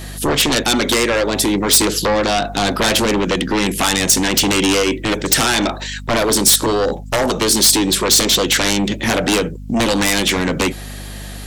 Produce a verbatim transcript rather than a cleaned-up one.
Fortunate, I'm a Gator. I went to the University of Florida, uh, graduated with a degree in finance in nineteen eighty-eight. And at the time, when I was in school, all the business students were essentially trained how to be a middle manager in a big